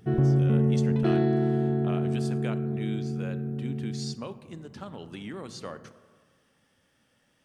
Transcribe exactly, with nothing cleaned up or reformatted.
uh, Eastern Time. Uh, I just have gotten news that due to smoke in the tunnel, the Eurostar